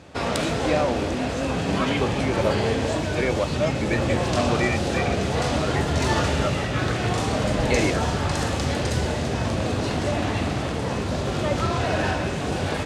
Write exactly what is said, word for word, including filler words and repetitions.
Ligia o un amigo tuyo que la historia WhatsApp y ves que se está a morir en serio. ¿Qué harías?